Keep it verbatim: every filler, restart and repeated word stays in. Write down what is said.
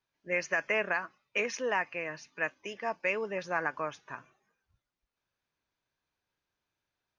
Des de terra, és la que es practica a peu des de la costa.